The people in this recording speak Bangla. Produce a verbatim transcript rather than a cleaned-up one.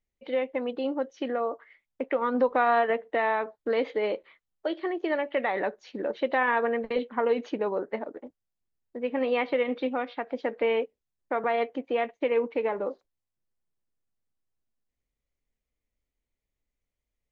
একটা মিটিং হচ্ছিল একটু অন্ধকার একটা প্লেসে। ওইখানে কি যেন একটা ডায়লগ ছিল, সেটা মানে বেশ ভালোই ছিল বলতে হবে। যেখানে ইয়াসের এন্ট্রি হওয়ার সাথে সাথে সবাই আর কি চেয়ার ছেড়ে উঠে গেল।